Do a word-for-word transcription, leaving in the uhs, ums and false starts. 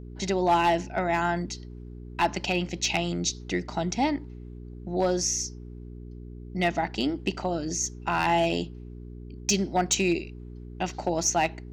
to do a live around advocating for change through content was nerve-wracking, because I didn't want to, of course, like